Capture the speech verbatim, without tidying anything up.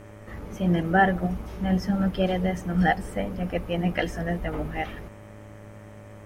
Sin embargo, Nelson no quiere desnudarse ya que tiene calzones de mujer.